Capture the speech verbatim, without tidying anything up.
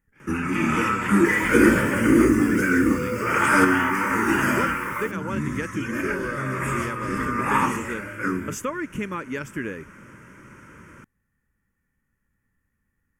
thing I wanted to get to before uh, we have a, was a, a story came out yesterday